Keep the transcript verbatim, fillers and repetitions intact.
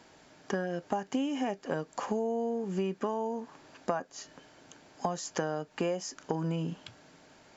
The party had a convivial but was the guests only.